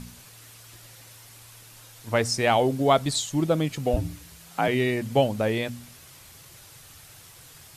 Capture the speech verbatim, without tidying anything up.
vai ser algo absurdamente bom. Aí, bom, daí